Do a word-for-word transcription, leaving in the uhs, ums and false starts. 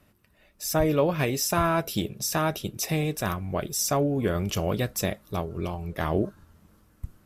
細佬喺沙田沙田車站圍收養左一隻流浪狗